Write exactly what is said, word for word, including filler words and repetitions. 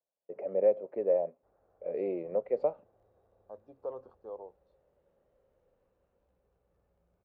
كاميرات وكده يعني. آه، ايه نوكيا صح؟ هديك ثلاث اختيارات.